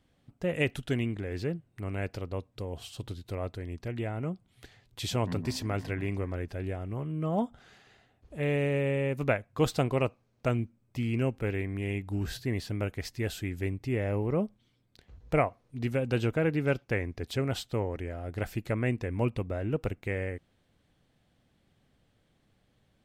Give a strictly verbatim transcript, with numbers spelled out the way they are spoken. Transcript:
È tutto in inglese, non è tradotto, sottotitolato in italiano. Ci sono tantissime altre lingue, ma l'italiano no. E vabbè, costa ancora tantino per i miei gusti, mi sembra che stia sui venti euro. Però div- da giocare è divertente, c'è una storia, graficamente è molto bello perché